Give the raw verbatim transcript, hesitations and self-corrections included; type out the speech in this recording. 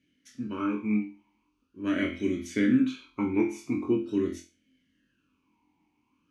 Den beiden war er Produzent, beim letzten Co-Produzent.